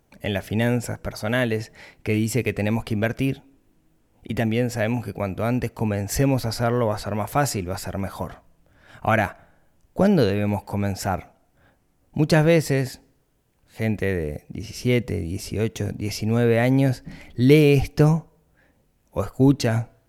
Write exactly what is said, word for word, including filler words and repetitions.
en las finanzas personales que dice que tenemos que invertir. Y también sabemos que cuanto antes comencemos a hacerlo va a ser más fácil, va a ser mejor. Ahora, ¿cuándo debemos comenzar? Muchas veces, gente de diecisiete, dieciocho, diecinueve años lee esto o escucha